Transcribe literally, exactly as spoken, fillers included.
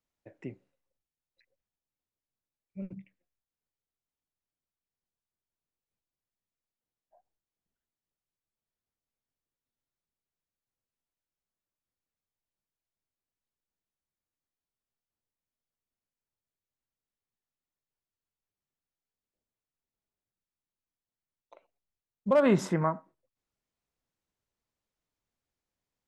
Ti. Bravissima.